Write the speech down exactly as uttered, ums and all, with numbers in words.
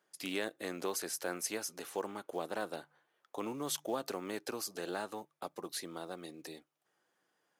Consistía en dos estancias de forma cuadrada, con unos cuatro metros de lado aproximadamente.